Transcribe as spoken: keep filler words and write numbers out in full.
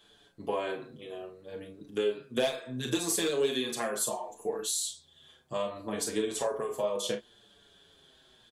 But, you know, I mean, the that it doesn't stay that way the entire song, of course. Um, like I said, get a guitar profile check.